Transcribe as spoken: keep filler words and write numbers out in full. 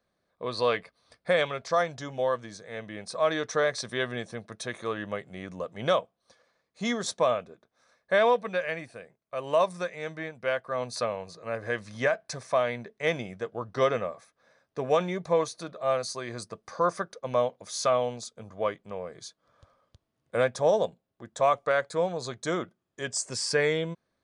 I was like, hey, I'm going to try and do more of these ambience audio tracks. If you have anything particular you might need, let me know. He responded, hey, I'm open to anything. I love the ambient background sounds, and I have yet to find any that were good enough. The one you posted, honestly, has the perfect amount of sounds and white noise. And I told him, we talked back to him, I was like, dude, it's the same